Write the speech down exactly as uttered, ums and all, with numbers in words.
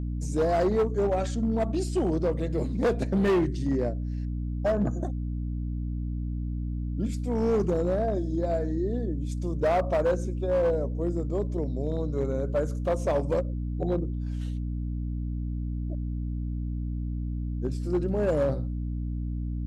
É, aí eu, eu acho um absurdo alguém dormir até meio-dia. É, estuda, né? E aí, estudar parece que é coisa do outro mundo, né? Parece que tá salvando o mundo. Ele estuda de manhã.